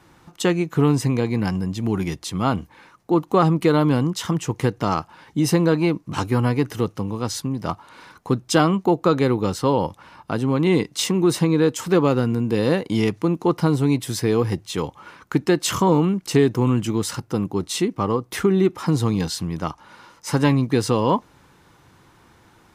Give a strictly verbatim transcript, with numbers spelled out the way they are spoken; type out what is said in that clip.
갑자기 그런 생각이 났는지 모르겠지만 꽃과 함께라면 참 좋겠다. 이 생각이 막연하게 들었던 것 같습니다. 곧장 꽃가게로 가서 아주머니 친구 생일에 초대받았는데 예쁜 꽃 한 송이 주세요 했죠. 그때 처음 제 돈을 주고 샀던 꽃이 바로 튤립 한 송이였습니다. 사장님께서